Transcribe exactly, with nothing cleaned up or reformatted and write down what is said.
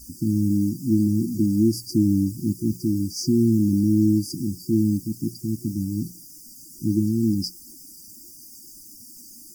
Um, you might be used to, I think, to seeing the news or hearing people talk about awareness.